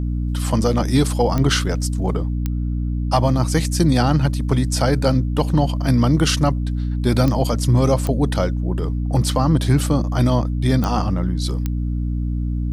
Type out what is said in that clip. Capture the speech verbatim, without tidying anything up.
von seiner Ehefrau angeschwärzt wurde. Aber nach sechzehn Jahren hat die Polizei dann doch noch einen Mann geschnappt, der dann auch als Mörder verurteilt wurde. Und zwar mit Hilfe einer D N A-Analyse.